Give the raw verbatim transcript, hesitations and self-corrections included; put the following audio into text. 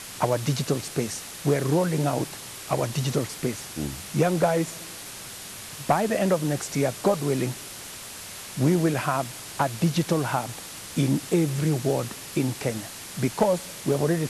our digital space. We're rolling out our digital space. Mm. Young guys, by the end of next year, God willing, we will have a digital hub in every ward in Kenya, because we have already